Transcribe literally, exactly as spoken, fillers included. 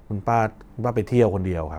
คุณป้าคุณป้าไปเที่ยวคนเดียวครับ